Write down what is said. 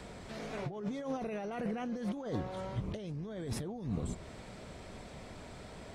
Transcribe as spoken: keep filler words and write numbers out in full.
Volvieron a regalar grandes duelos en nueve segundos.